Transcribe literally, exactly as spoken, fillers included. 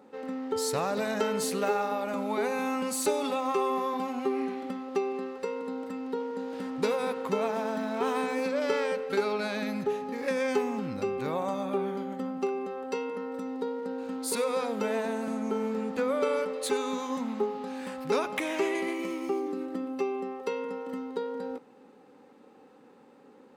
Silence loud and went so long. The quiet building in the dark. Surrender to the game.